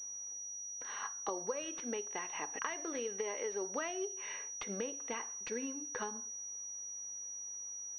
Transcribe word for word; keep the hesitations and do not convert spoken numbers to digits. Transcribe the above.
a way to make that happen. I believe there is a way to make that dream come